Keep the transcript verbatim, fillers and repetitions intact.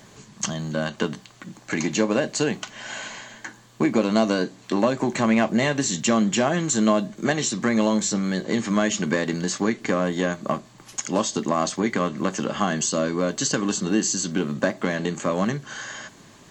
and uh, did a pretty good job of that too. We've got another local coming up now. This is John Jones, and I managed to bring along some information about him this week. I, uh, I lost it last week. I left it at home, so uh, just have a listen to this. This is a bit of a background info on him.